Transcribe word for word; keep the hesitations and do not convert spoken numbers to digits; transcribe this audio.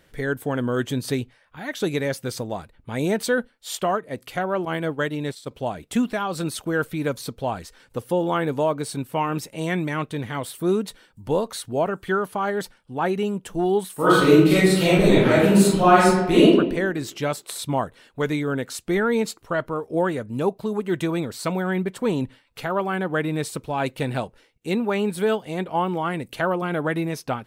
Prepared for an emergency? I actually get asked this a lot. My answer? Start at Carolina Readiness Supply. two thousand square feet of supplies. The full line of Augustin Farms and Mountain House Foods, books, water purifiers, lighting, tools, first aid kits, camping and hiking supplies. Being prepared is just smart. Whether you're an experienced prepper or you have no clue what you're doing or somewhere in between, Carolina Readiness Supply can help. In Waynesville and online at carolina readiness dot